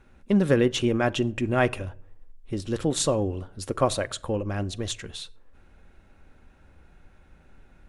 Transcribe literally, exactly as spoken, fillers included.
In the village he imagined Dunayka, his little soul, as the Cossacks call a man's mistress.